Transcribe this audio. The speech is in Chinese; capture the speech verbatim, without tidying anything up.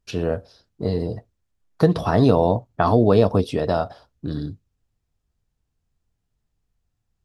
是呃跟团游，然后我也会觉得，嗯。